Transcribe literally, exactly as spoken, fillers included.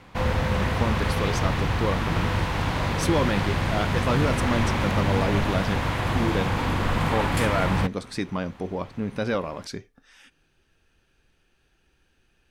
kontekstualisaatio tuoda Suomeenkin. Ja tämä on hyvä, että sä mainitsit tämän tavallaan jonkinlaisen uuden keräämisen, koska siitä mä aion puhua nyt seuraavaksi.